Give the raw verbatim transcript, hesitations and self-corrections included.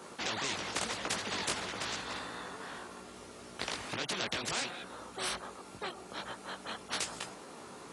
Đầu tiên, đó chính là trận pháp.